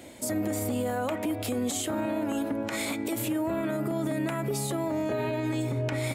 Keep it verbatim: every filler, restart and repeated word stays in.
Sympathy, I hope you can show me. If you wanna go, then I'll be so lonely.